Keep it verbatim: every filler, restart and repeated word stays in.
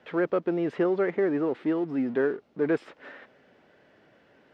to rip up in these hills right here, these little fields, these dirt, they're just,